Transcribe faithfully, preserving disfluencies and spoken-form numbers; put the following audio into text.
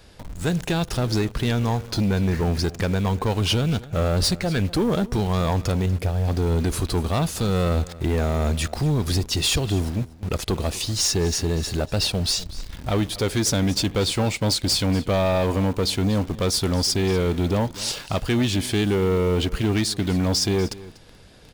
vingt-quatre, hein, vous avez pris un an tout de même, mais bon, vous êtes quand même encore jeune. Euh, c'est quand même tôt hein, pour euh, entamer une carrière de, de photographe. Euh, et euh, du coup, vous étiez sûr de vous. La photographie, c'est, c'est, c'est de la passion aussi. Ah oui, tout à fait, c'est un métier passion. Je pense que si on n'est pas vraiment passionné, on ne peut pas se lancer euh, dedans. Après oui, j'ai fait le, j'ai pris le risque de me lancer